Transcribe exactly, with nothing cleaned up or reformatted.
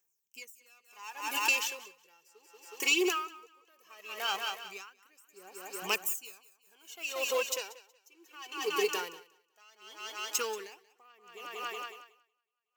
प्रारम्भिकेषु मुद्रासु त्रीणां मुकुटधारिणां व्याघ्रस्य मत्स्य धनुषयोः च चिह्नानि मुद्रितानि। चोल